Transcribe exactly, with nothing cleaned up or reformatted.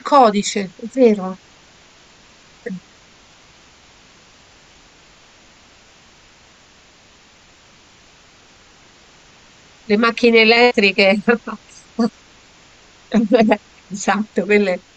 Codice, è vero. Le macchine elettriche. Esatto, quelle